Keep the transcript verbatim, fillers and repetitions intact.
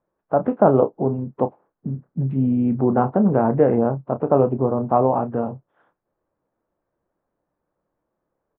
Tapi kalau untuk di Bunaken nggak ada ya, tapi kalau di Gorontalo ada.